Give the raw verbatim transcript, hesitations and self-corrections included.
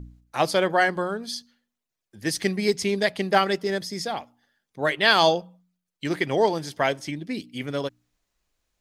outside of Brian Burns, this can be a team that can dominate the N F C South. But right now, you look at New Orleans as probably the team to beat, even though like